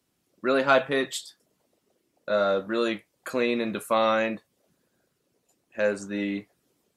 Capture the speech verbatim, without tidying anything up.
really high pitched, uh, really clean and defined. Has the